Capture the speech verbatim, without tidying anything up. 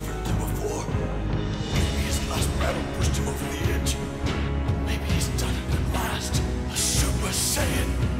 Number four. Maybe his last battle pushed him over the edge. Maybe he's done it at last. A Super Saiyan.